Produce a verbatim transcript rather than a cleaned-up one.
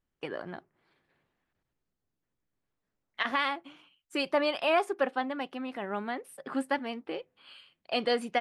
quedó, ¿no? Ajá. Sí, también era súper fan de My Chemical Romance, justamente. Entonces sí,